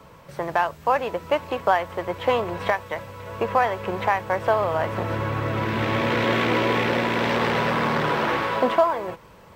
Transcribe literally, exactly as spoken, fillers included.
And about forty to fifty flights with a trained instructor before they can try for a solo license. Controlling the